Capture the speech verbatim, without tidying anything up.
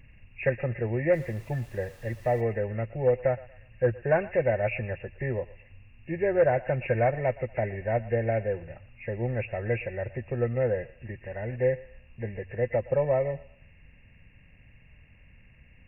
Si el contribuyente incumple el pago de una cuota, el plan quedará sin efectivo y deberá cancelar la totalidad de la deuda, según establece el artículo nueve, literal D, del decreto aprobado